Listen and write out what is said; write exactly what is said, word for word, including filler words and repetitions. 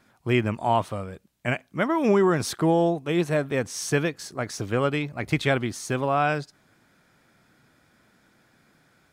lead them off of it. And I, remember when we were in school, they used to have, they had civics, like civility, like teach you how to be civilized.